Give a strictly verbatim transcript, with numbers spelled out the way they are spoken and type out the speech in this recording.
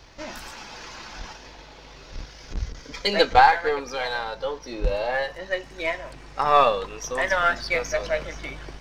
In like the back rooms right now, don't do that. It's like piano. Oh, then so I know, I skipped, that's why I can see.